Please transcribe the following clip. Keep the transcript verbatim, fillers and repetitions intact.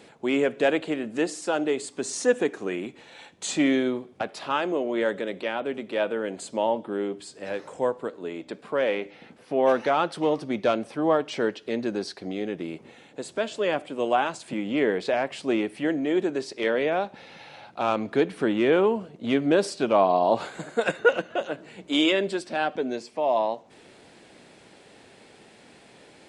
We have dedicated this Sunday specifically to a time when we are going to gather together in small groups uh, corporately to pray for God's will to be done through our church into this community, especially after the last few years. Actually, if you're new to this area, um, good for you. You've missed it all. Ian just happened this fall.